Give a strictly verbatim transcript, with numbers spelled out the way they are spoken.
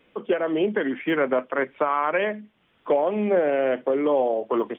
Chiaramente riuscire ad attrezzare con eh, quello, quello che